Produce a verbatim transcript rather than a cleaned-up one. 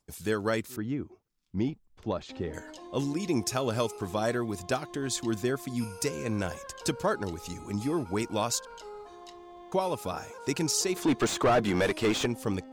if they're right for you. Meet PlushCare, a leading telehealth provider with doctors who are there for you day and night to partner with you in your weight loss. Qualify, they can safely prescribe you medication from the